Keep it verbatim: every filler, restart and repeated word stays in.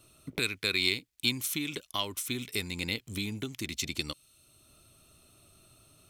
ടെറിട്ടറിയെ Enfield, outfield എന്നിങ്ങനെ വീണ്ടും തിരിച്ചിരിക്കുന്നു.